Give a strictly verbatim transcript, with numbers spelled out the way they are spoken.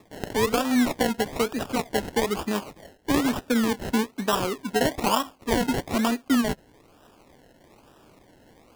Übergangsstempel ist noch, das werde ich noch ewig benutzen, weil Blätter, glaube ich, kann man immer